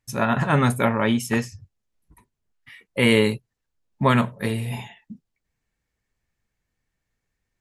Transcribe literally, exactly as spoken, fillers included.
a, a nuestras raíces. Eh, bueno, eh,